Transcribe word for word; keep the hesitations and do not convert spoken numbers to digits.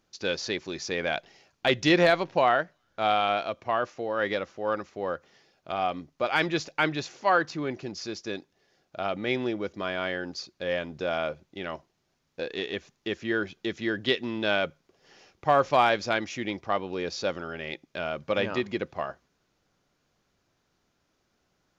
to safely say that. I did have a par, uh, a par four. I got a four and a four, um, but I'm just I'm just far too inconsistent, uh, mainly with my irons. And uh, you know, if if you're if you're getting uh, par fives, I'm shooting probably a seven or an eight. Uh, but yeah. I did get a par.